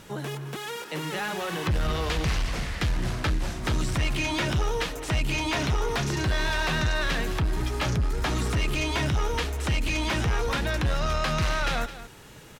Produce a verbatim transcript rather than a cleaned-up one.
And I wanna know who's taking you home, taking you home tonight. Who's taking you home, taking you home? I wanna know.